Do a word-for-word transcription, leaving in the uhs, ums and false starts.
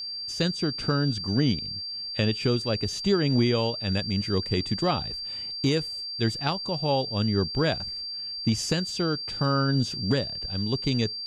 sensor turns green and it shows like a steering wheel, and that means you're okay to drive. If there's alcohol on your breath, the sensor turns red. I'm looking at